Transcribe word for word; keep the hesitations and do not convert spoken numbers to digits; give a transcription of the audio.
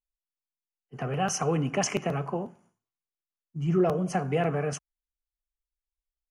Eta beraz, hauen ikasketarako diru laguntzak behar beharrezkoak.